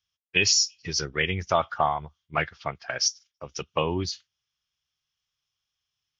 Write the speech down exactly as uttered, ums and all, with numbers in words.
This is a Ratings dot com microphone test of the Bose